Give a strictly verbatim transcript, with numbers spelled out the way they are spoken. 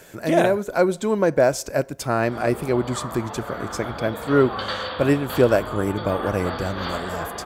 I yeah. mean, I was I was doing my best at the time. I think I would do some things differently the second time through, but I didn't feel that great about what I had done when I left.